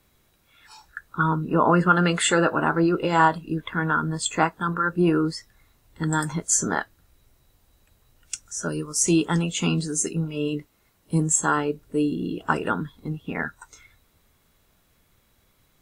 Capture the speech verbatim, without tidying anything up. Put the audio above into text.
Um, you always want to make sure that whatever you add, you turn on this track number of views and then hit submit. So you will see any changes that you made inside the item in here.